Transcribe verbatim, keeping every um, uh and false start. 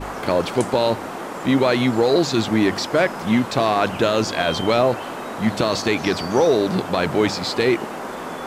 College football, B Y U rolls as we expect. Utah does as well. Utah State gets rolled by Boise State.